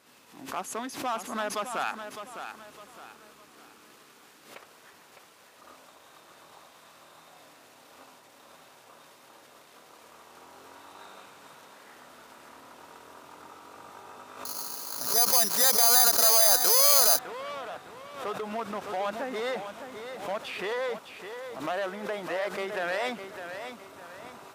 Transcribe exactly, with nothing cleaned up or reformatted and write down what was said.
Vamos caçar um espaço para nós passar. Bom dia, galera trabalhadora. Todo mundo no ponto aí. Ponto cheio. Amarelinho da Indec aí também.